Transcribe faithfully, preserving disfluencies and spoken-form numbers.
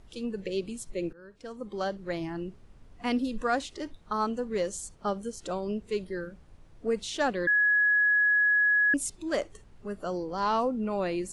the baby's finger till the blood ran, and he brushed it on the wrists of the stone figure, which shuddered and split with a loud noise